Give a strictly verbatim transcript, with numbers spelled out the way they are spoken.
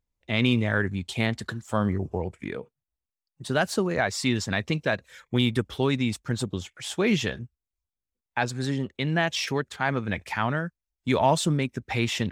any narrative you can to confirm your worldview. And so that's the way I see this. And I think that when you deploy these principles of persuasion as a physician in that short time of an encounter, you also make the patient